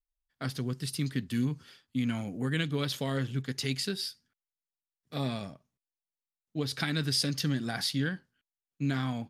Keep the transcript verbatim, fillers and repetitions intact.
as to what this team could do. You know, we're going to go as far as Luka takes us. Uh, was kind of the sentiment last year. Now,